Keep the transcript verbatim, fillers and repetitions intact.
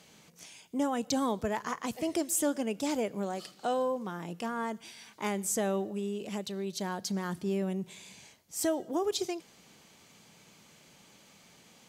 No, I don't, but I, I think I'm still going to get it. And we're like, oh, my God. And so we had to reach out to Matthew. And so what would you think?